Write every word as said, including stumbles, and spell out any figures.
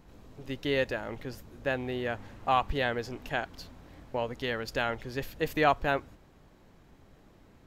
the gear down, because then the uh, R P M isn't kept while the gear is down. Because if if the R P M